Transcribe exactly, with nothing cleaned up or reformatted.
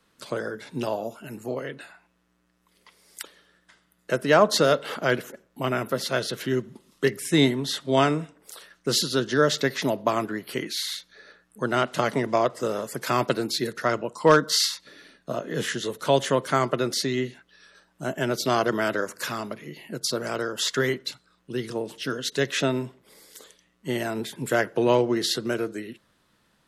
declared null and void. At the outset, I want to emphasize a few big themes. One, this is a jurisdictional boundary case. We're not talking about the, the competency of tribal courts, uh, issues of cultural competency, uh, and it's not a matter of comedy. It's a matter of straight legal jurisdiction. And in fact, below we submitted the